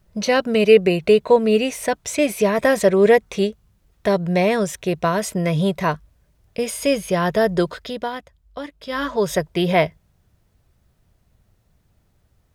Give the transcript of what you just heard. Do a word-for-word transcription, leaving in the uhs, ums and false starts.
जब मेरे बेटे को मेरी सबसे ज्यादा जरूरत थी तब मैं उसके पास नहीं था। इससे ज्यादा दुख की बात और क्या हो सकती है?